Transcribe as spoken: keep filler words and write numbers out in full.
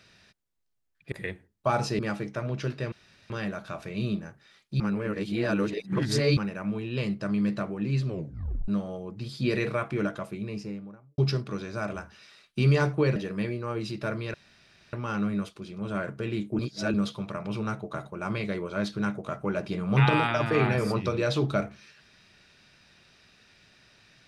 ¿Qué? Parce, me afecta mucho el tema de la cafeína y mano de lo hice de manera muy lenta. Mi metabolismo no digiere rápido la cafeína y se demora mucho en procesarla. Y me acuerdo, ayer me vino a visitar mi hermano y nos pusimos a ver películas y nos compramos una Coca-Cola Mega y vos sabes que una Coca-Cola tiene un montón de cafeína Ah, y un montón de sí. azúcar.